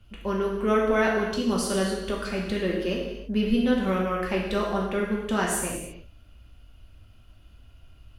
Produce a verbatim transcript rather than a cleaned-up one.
অনুগ্ৰৰ পৰা অতি মছলাযুক্ত খাদ্যলৈকে বিভিন্ন ধৰণৰ খাদ্য অন্তৰ্ভুক্ত আছে।